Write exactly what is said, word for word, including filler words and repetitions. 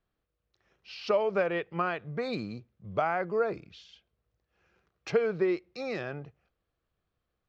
so that it might be by grace, to the end